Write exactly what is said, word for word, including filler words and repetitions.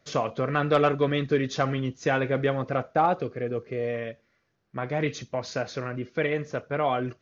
so, tornando all'argomento, diciamo, iniziale che abbiamo trattato, credo che magari ci possa essere una differenza, però